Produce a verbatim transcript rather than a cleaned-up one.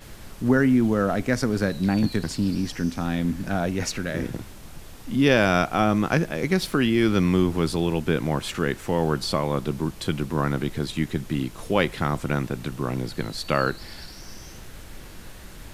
where you were. I guess it was at nine fifteen Eastern time uh, yesterday. Yeah, um, I, I guess for you the move was a little bit more straightforward, Salah to, to De Bruyne, because you could be quite confident that De Bruyne is going to start.